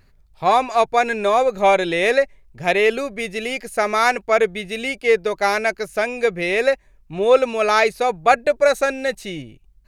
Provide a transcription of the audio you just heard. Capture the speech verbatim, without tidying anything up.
हम अपन नव घर लेल घरेलू बिजलीक समान पर बिजली के दोकानक सङ्ग भेल मोल मोलाइसँ बड्ड प्रसन्न छी।